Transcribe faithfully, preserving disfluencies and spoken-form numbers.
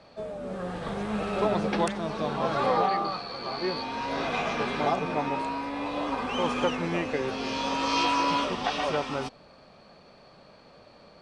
Тома заплаща на това маза. То скъпни не е където. Свят не